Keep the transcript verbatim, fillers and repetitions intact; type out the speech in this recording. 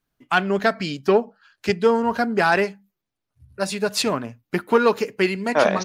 hanno capito che dovevano cambiare la situazione per quello che per il match eh,